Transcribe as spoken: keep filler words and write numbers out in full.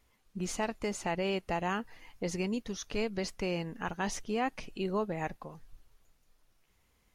Gizarte sareetara ez genituzke besteen argazkiak igo beharko.